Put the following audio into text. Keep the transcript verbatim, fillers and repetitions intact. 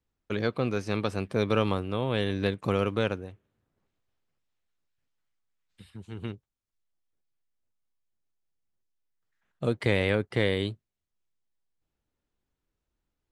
colegio cuando hacían bastantes bromas, ¿no? El del color verde. Ok, ok.